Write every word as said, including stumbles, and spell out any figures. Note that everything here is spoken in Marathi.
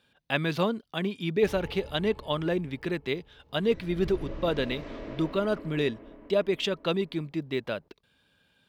ॲमेझॉन आणि ईबे सारखे अनेक ऑनलाईन विक्रेते अनेक विविध उत्पादने दुकानात मिळेल त्यापेक्षा कमी किंमतीत देतात.